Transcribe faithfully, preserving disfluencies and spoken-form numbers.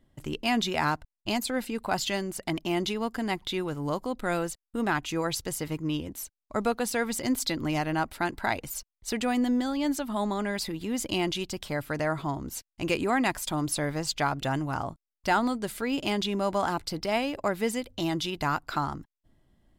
the Angie app, answer a few questions, and Angie will connect you with local pros who match your specific needs. Or book a service instantly at an upfront price. So join the millions of homeowners who use Angie to care for their homes and get your next home service job done well. Download the free Angie mobile app today or visit Angie dot com.